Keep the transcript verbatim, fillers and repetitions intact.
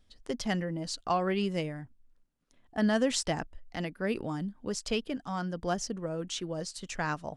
the tenderness already there. Another step, and a great one, was taken on the blessed road she was to travel.